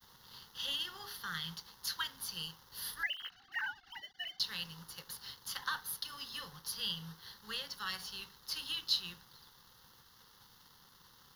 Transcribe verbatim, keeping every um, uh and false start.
Here you will find twenty free training tips to upskill your team. We advise you to YouTube